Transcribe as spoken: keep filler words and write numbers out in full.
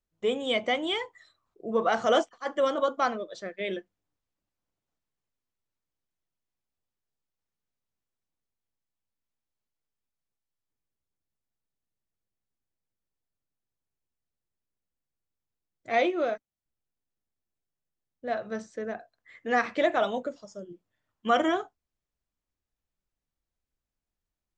دنيا تانية. وببقى خلاص لحد وانا بطبع انا ببقى شغالة. ايوه. لا بس لا، ده انا هحكي لك على موقف حصل لي مرة.